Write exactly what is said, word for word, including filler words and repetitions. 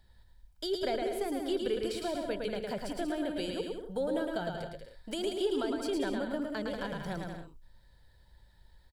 ఈ ప్రదేశానికి బ్రిటిష్ వారు పెట్టిన ఖచ్చితమైన పేరు బోనాకార్డ్, దీనికి మంచి నమ్మకం అని అర్థం.